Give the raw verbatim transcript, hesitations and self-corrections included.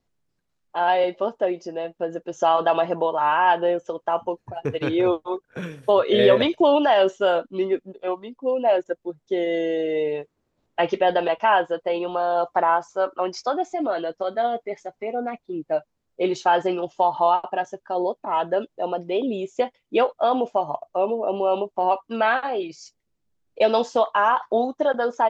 Ah, é importante, né? Fazer o pessoal dar uma rebolada, soltar um pouco o quadril. Pô, e eu me É, incluo nessa, me- eu me incluo nessa, porque aqui perto da minha casa tem uma praça onde toda semana, toda terça-feira ou na quinta, eles fazem um forró, a praça fica lotada, é uma delícia. E eu amo forró, amo, amo, amo forró, mas eu não sou a ultra dançarina